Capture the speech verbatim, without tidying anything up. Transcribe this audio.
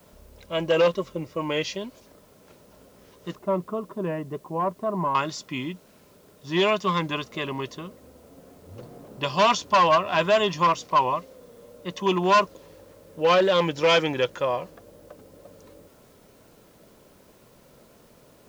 and a lot of information. It can calculate the quarter mile speed, zero to one hundred kilometer, the horsepower, average horsepower. It will work while I'm driving the car.